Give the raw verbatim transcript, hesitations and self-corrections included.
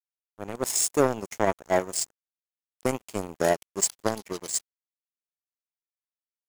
When I was still in the truck, I was thinking that the Splendour was